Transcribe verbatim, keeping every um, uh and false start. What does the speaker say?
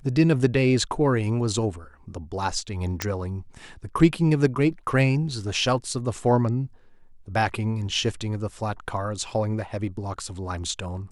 The din of the day's quarrying was over, the blasting and drilling, the creaking of the great cranes, the shouts of the foreman, the backing and shifting of the flat cars hauling the heavy blocks of limestone.